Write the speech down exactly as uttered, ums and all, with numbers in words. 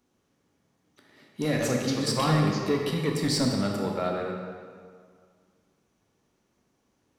Yeah, it's And like you it's what the just vibe can't is. get can't get too sentimental about it.